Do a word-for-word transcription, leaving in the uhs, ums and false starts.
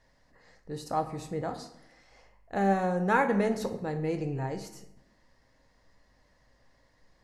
Dus twaalf uur 's middags. Uh, naar de mensen op mijn mailinglijst.